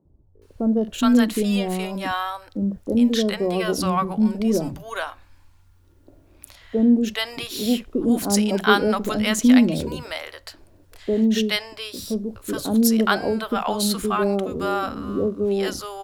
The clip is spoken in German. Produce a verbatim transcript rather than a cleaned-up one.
schon seit, schon seit vielen, vielen Jahren in ständiger Sorge um diesen Bruder. Ständig ruft sie ihn an, obwohl er sich eigentlich nie meldet. Ständig versucht sie andere auszufragen darüber, wie er so